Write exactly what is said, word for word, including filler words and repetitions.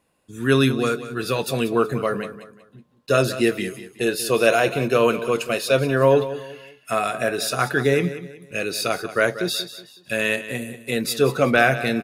really what results only work environment does give you is so that I can go and coach my seven-year-old uh, at his soccer game, at his soccer practice, and, and, and still come back and